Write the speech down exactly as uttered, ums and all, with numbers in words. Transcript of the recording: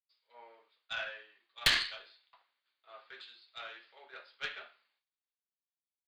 of a glass case uh, features a fold-out speaker